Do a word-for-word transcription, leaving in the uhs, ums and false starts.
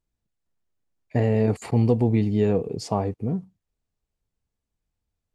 Ee, Funda bu bilgiye sahip mi?